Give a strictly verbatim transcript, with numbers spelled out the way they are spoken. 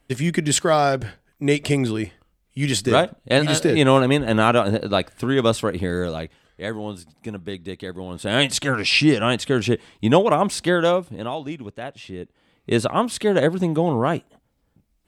if you could describe Nate Kingsley, you just did. Right? And, you just did. You know what I mean? And I don't, like, three of us right here, like, everyone's going to big dick everyone and say, I ain't scared of shit. I ain't scared of shit. You know what I'm scared of? And I'll lead with that shit, is I'm scared of everything going right.